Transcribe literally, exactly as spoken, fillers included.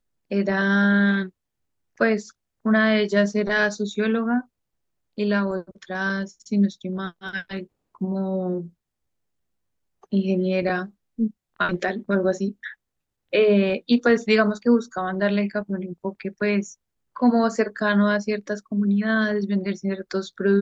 Era, pues, una de ellas era socióloga y la otra, si no estoy mal, como ingeniera ambiental o algo así. Eh, y pues digamos que buscaban darle el café un enfoque pues como cercano a ciertas comunidades, vender ciertos productos